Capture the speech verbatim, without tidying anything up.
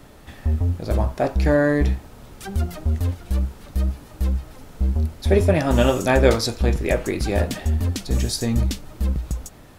Because I want that card. It's pretty funny how none of neither of us have played for the upgrades yet. It's interesting.